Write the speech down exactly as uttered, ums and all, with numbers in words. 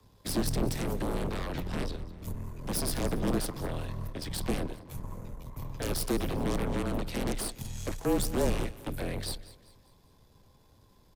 existing ten billion dollars deposit. This is how the water supply is expanded. As stated in modern water mechanics, of course they, the banks,